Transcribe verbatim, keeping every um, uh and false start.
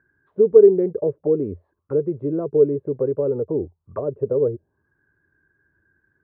Superintendent of police ప్రతి జిల్లా police పరిపాలనకు బాధ్యత వహిస్తారు.